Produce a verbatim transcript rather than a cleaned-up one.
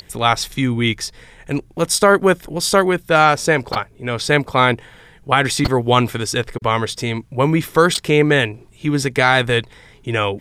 the last few weeks. And let's start with we'll start with uh, Sam Klein. You know, Sam Klein, wide receiver one for this Ithaca Bombers team. When we first came in, he was a guy that, you know,